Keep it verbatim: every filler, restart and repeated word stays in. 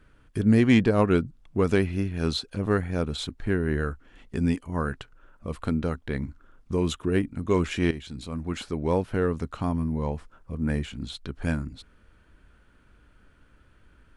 It may be doubted whether he has ever had a superior in the art of conducting those great negotiations on which the welfare of the Commonwealth of Nations depends.